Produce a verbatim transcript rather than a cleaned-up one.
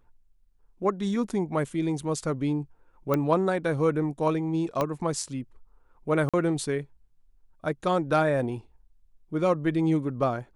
What do you think my feelings must have been when one night I heard him calling me out of my sleep, when I heard him say, "I can't die, Annie," without bidding you goodbye?